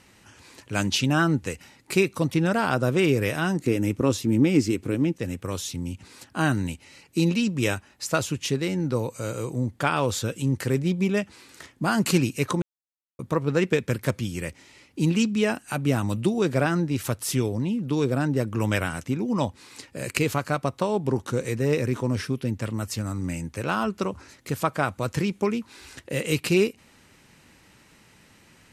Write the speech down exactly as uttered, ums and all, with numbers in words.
lancinante, che continuerà ad avere anche nei prossimi mesi e probabilmente nei prossimi anni. In Libia sta succedendo eh, un caos incredibile, ma anche lì è come proprio da lì per, per capire. In Libia abbiamo due grandi fazioni, due grandi agglomerati, l'uno eh, che fa capo a Tobruk ed è riconosciuto internazionalmente, l'altro che fa capo a Tripoli eh, e che